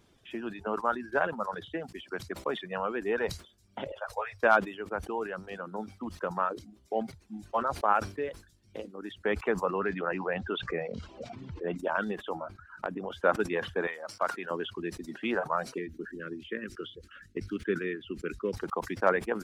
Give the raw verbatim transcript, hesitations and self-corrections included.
deciso di normalizzare, ma non è semplice, perché poi se andiamo a vedere eh, la qualità dei giocatori, almeno non tutta ma un buona parte, eh, non rispecchia il valore di una Juventus che negli anni insomma ha dimostrato di essere, a parte i nove scudetti di fila, ma anche due finali di Champions e tutte le Supercoppe e Coppa Italia che ha